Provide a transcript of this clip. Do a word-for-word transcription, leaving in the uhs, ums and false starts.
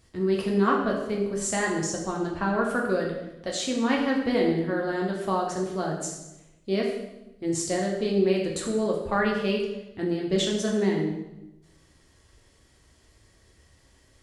and we cannot but think with sadness upon the power for good that she might have been in her land of fogs and floods, if, instead of being made the tool of party hate and the ambitions of men,